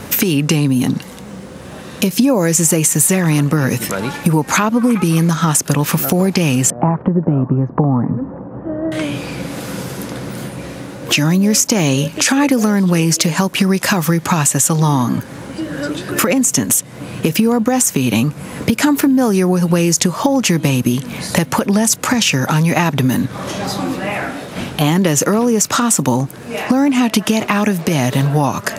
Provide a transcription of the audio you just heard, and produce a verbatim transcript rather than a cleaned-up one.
Feed Damien. If yours is a cesarean birth, you will probably be in the hospital for four days after the baby is born. During your stay, try to learn ways to help your recovery process along. For instance, if you are breastfeeding, become familiar with ways to hold your baby that put less pressure on your abdomen. And as early as possible, learn how to get out of bed and walk.